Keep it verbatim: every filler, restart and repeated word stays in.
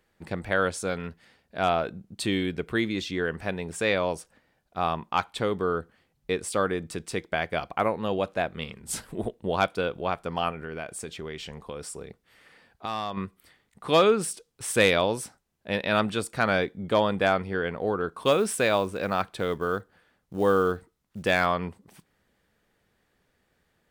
comparison uh, to the previous year in pending sales, um, October, it started to tick back up. I don't know what that means. We'll have to we'll have to monitor that situation closely. Um, closed sales, and, and I'm just kind of going down here in order. Closed sales in October were down